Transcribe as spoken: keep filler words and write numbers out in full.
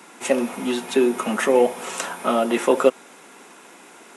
You can use it to control uh, the focal